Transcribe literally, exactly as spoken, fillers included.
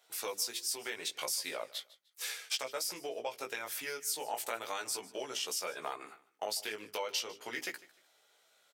vierzig zu wenig passiert. Stattdessen beobachtet er viel zu oft ein rein symbolisches Erinnern, aus dem deutsche Politik